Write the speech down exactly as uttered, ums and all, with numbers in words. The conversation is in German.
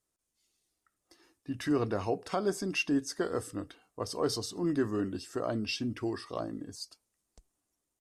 Die Türen der Haupthalle sind stets geöffnet, was äußerst ungewöhnlich für einen Shintō-Schrein ist.